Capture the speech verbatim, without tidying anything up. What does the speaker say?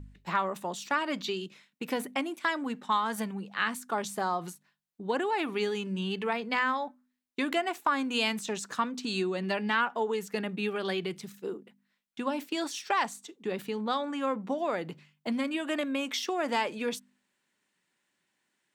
powerful strategy because anytime we pause and we ask ourselves, what do I really need right now? You're going to find the answers come to you, and they're not always going to be related to food. Do I feel stressed? Do I feel lonely or bored? And then you're going to make sure that you're